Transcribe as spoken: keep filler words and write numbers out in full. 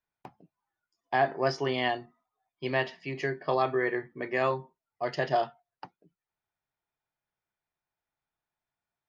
At Wesleyan, he met future collaborator Miguel Arteta.